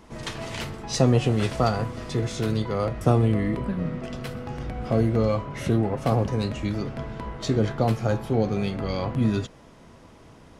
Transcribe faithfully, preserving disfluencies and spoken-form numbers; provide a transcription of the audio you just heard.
下面是米饭，这个是那个三文鱼，还有一个水果饭后甜点橘子，这个是刚才做的那个玉子。